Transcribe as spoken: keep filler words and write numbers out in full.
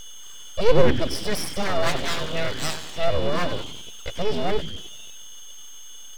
Even if it's just still right now here at thirty-one, it feels right.